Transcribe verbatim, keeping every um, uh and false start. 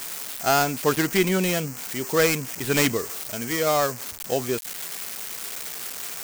And for the European Union, Ukraine is a neighbor, and we are obviously